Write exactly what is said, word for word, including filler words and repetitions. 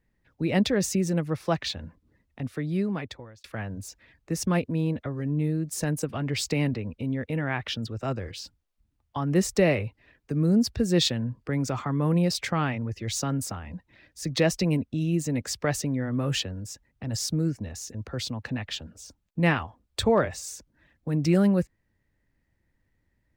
We enter a season of reflection, and for you, my Taurus friends, this might mean a renewed sense of understanding in your interactions with others. On this day, the moon's position brings a harmonious trine with your sun sign, suggesting an ease in expressing your emotions and a smoothness in personal connections. Now, Taurus, when dealing with